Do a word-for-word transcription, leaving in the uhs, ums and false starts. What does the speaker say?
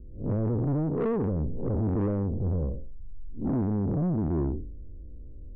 Everything belongs to her. Even